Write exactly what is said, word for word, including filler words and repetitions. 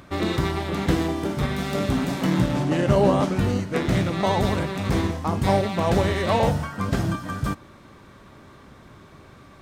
You know I'm leaving in the morning. I'm on my way home.